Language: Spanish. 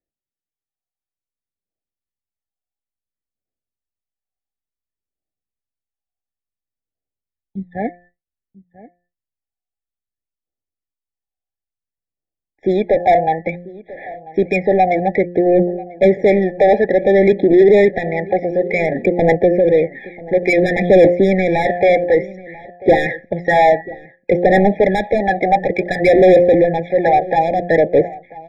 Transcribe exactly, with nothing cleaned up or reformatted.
Ujú. Sí, totalmente. Sí, pienso lo mismo que tú. Es el, todo se trata del equilibrio y también pues eso que, que comentas sobre lo que es la magia del cine, el arte, pues ya, o sea, estar en un formato, no entiendo por qué cambiarlo y hacerlo más relevante ahora, pero pues